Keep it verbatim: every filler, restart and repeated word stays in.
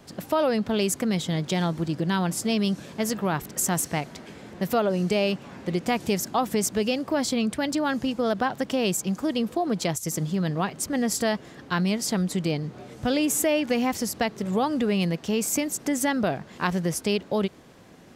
following Police Commissioner General Budi Gunawan's naming as a graft suspect. The following day, the detective's office began questioning twenty-one people about the case, including former Justice and Human Rights Minister Amir Syamsuddin. Police say they have suspected wrongdoing in the case since December, after the state audit